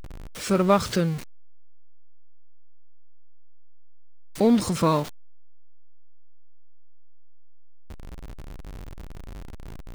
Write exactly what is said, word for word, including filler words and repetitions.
verwachten, ongeval,